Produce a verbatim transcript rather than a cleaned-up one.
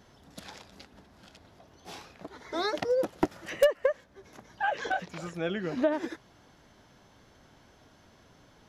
Du er så snäll, Hugo.